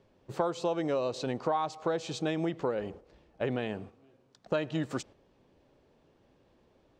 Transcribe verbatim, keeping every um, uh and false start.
first loving us, and in Christ's precious name we pray. Amen. Thank you for